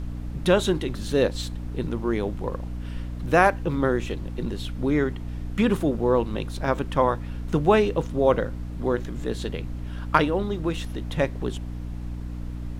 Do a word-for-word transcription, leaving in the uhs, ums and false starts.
doesn't exist in the real world. That immersion in this weird, beautiful world makes Avatar the Way of Water worth visiting. I only wish the tech was